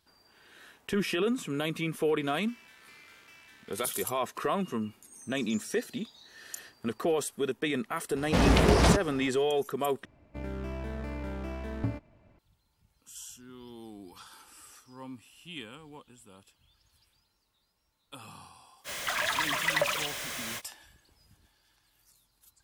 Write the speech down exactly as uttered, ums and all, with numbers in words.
Two shillings from nineteen forty-nine. There's actually a half crown from nineteen fifty. And of course, with it being after nineteen forty-seven, these all come out. So, from here, what is that? Oh, nineteen forty-eight.